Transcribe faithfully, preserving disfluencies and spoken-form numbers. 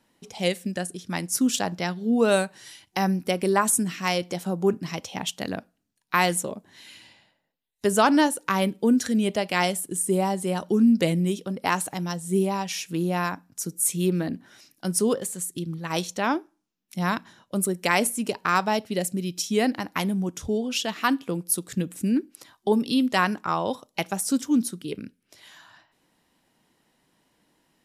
helfen, dass ich meinen Zustand der Ruhe, ähm, der Gelassenheit, der Verbundenheit herstelle. Also, besonders ein untrainierter Geist ist sehr, sehr unbändig und erst einmal sehr schwer zu zähmen. Und so ist es eben leichter, ja, unsere geistige Arbeit wie das Meditieren an eine motorische Handlung zu knüpfen, um ihm dann auch etwas zu tun zu geben.